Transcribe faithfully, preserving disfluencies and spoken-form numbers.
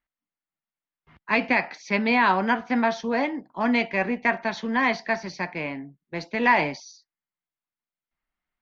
Aitak semea onartzen bazuen, honek herritartasuna eska zezakeen; bestela ez.